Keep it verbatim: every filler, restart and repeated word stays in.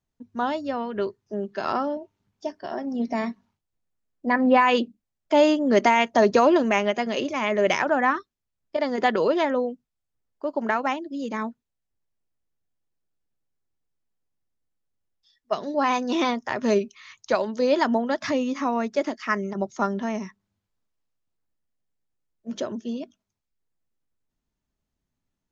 Mới vô được cỡ chắc cỡ nhiêu ta, năm giây, cái người ta từ chối lần bàn, người ta nghĩ là lừa đảo rồi đó, cái là người ta đuổi ra luôn, cuối cùng đâu có bán được cái gì đâu. Vẫn qua nha, tại vì trộm vía là môn đó thi thôi chứ thực hành là một phần thôi à. Trộm vía.